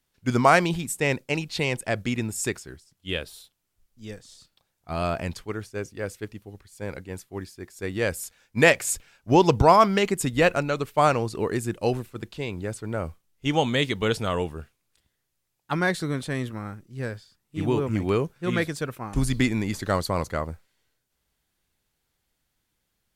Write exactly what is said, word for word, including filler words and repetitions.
Do the Miami Heat stand any chance at beating the Sixers? Yes. Yes. Uh, and Twitter says yes. fifty-four percent against forty-six say yes. Next, will LeBron make it to yet another finals, or is it over for the King? Yes or no? He won't make it, but it's not over. I'm actually going to change mine. Yes. He, he will. will he will? It. He'll He's, make it to the finals. Who's he beating in the Eastern Conference Finals, Calvin?